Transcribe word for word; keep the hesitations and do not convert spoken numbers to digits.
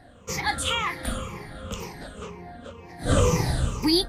Attack! Weak